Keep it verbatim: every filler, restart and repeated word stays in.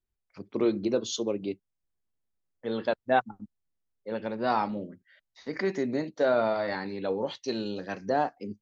في الطرق الجديده بالسوبر جيت. الغردقه، الغردقه عموما. فكره ان انت يعني لو رحت الغردقه،